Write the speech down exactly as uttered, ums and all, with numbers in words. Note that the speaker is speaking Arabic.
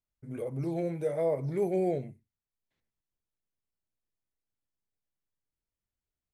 بلو بلو هوم ده، اه بلو هوم.